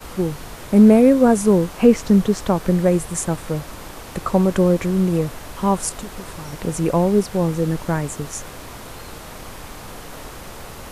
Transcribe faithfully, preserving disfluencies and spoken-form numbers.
and Mary Loiseau hastened to stop and raise the sufferer. The Commodore drew near, half stupefied, as he always was in a crisis.